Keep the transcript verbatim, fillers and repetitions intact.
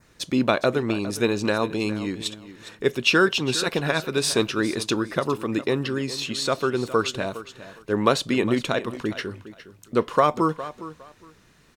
be by other means than is now being used. If the church in the second half of this century is to recover from the injuries she suffered in the first half, there must be a new type of preacher. The proper